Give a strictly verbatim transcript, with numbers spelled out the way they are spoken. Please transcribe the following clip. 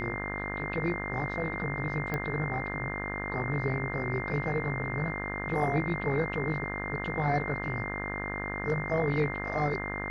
सकती है, क्योंकि अभी बहुत सारी कंपनीज, इनफैक्ट अगर मैं बात करूँ कॉग्निजेंट और ये कई सारी कंपनीज है ना जो हाँ। अभी भी दो हज़ार चौबीस बच्चों को हायर करती हैं, मतलब अ, ये